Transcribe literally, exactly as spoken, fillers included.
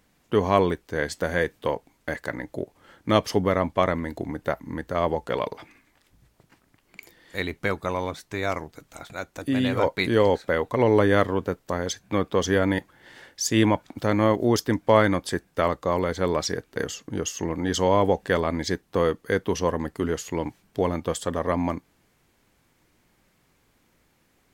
työ hallitsee sitä heittoa ehkä niin kuin napsun verran paremmin kuin mitä, mitä avokelalla. Eli peukalalla sitten jarrutetaan, se näyttää, että menee joo, joo, peukalalla jarrutetaan ja sitten noin tosiaan niin siima, tai noin uistin painot sitten alkaa olla sellaisia, että jos, jos sulla on iso avokela, niin sitten toi etusormi kyllä, jos sulla on puolentoista sadan ramman